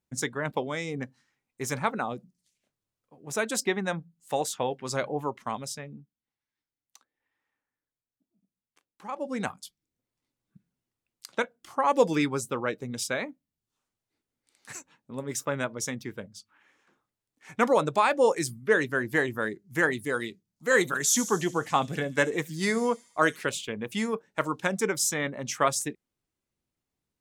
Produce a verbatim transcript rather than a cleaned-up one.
and say, Grandpa Wayne is in heaven now. Was I just giving them false hope? Was I overpromising? Probably not. That probably was the right thing to say. And let me explain that by saying two things. Number one, the Bible is very, very, very, very, very, very, very, very super duper competent that if you are a Christian, if you have repented of sin and trusted